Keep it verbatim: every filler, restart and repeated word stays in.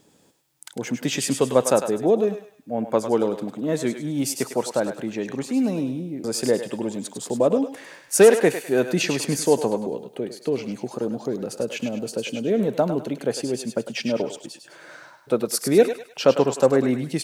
В общем, тысяча семьсот двадцатые годы он позволил этому князю, и с тех пор стали приезжать грузины и заселять эту грузинскую слободу. Церковь тысяча восьмисотого года, то есть тоже не хухры-мухры, достаточно, достаточно древняя, там внутри красивая симпатичная роспись. Вот этот сквер, Шато Руставели и Витязь,